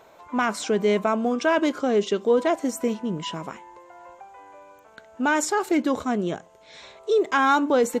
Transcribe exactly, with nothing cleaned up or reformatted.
مغز شده و منجر به کاهش قدرت ذهنی می شود. مصرف دخانیات این امر باعث